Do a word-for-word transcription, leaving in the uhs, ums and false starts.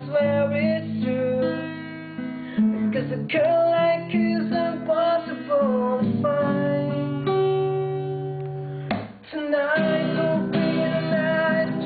swear it's true, because a girl like you's impossible to find. Tonight will be the night